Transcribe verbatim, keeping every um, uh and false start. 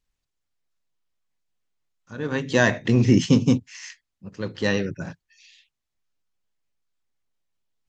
अरे भाई क्या एक्टिंग थी। मतलब क्या ही बता।